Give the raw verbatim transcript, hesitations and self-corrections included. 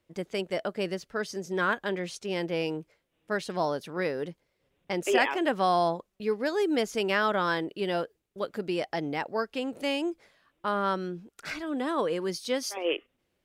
to think that, okay, this person's not understanding, first of all, it's rude. And second yeah. of all, you're really missing out on, you know, what could be a networking thing. Um, I don't know. It was just, right.